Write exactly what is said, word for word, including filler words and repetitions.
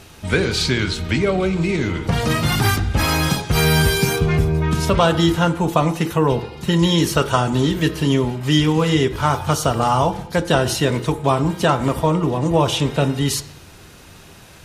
This is วี โอ เอ News สบายดีท่านผู้ฟังที่เคารพที่นี่สถานีวิทยุ วี โอ เอ ภาคภาษาลาวกระจายเสียงทุกวันจากนครหลวงวอชิงตันดีซี